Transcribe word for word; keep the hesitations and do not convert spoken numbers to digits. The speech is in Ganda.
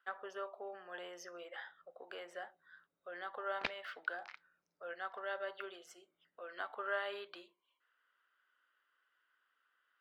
ennaku z'okuwummula eziwera okugeza olunaku lwa meefuga, olunaku lw'abajulizi, olunaku lwa Idi,